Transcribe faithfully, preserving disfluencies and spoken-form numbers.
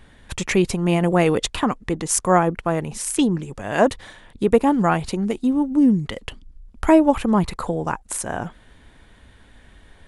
After treating me in a way which cannot be described by any seemly word, you began writing that you were wounded. Pray what am I to call that, sir?"